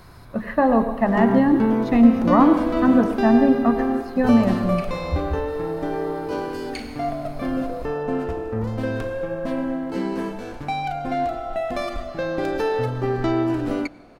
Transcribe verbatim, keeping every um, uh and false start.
A fellow Canadian changed Ron's understanding of Zionism.